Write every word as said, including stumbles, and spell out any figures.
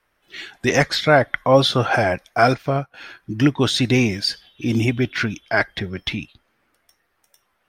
The extract also had alpha-glucosidase inhibitory activity.